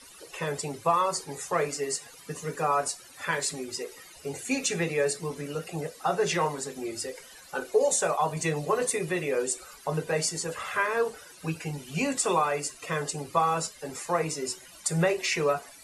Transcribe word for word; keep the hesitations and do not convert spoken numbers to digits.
counting bars and phrases with regards house music. In future videos, we'll be looking at other genres of music, and also I'll be doing one or two videos on the basis of how we can utilize counting bars and phrases to make sure